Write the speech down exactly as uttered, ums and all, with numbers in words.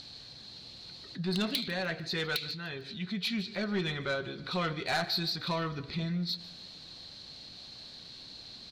There's nothing bad I could say about this knife. You could choose everything about it. The color of the axis, the color of the pins.